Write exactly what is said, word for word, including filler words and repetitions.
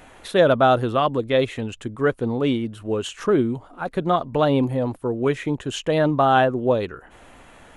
said about his obligations to Griffin Leeds was true, I could not blame him for wishing to stand by the waiter.